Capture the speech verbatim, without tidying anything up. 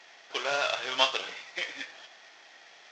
كلها اهي مطر اهي